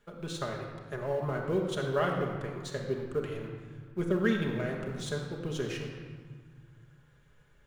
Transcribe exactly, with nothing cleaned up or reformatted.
beside it, and all my books and writing things have been put in, with a reading lamp in the central position.